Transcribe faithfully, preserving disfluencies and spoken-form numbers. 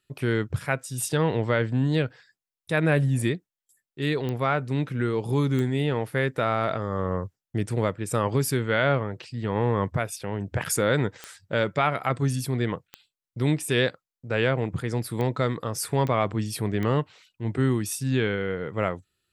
que praticien, on va venir canaliser et on va donc le redonner en fait à un, mettons, on va appeler ça un receveur, un client, un patient, une personne, euh, par apposition des mains. Donc, c'est d'ailleurs, on le présente souvent comme un soin par apposition des mains. On peut aussi, euh, voilà,